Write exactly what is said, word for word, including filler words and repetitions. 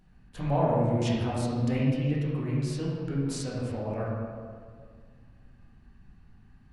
Tomorrow you shall have some dainty little green silk boots, said the father.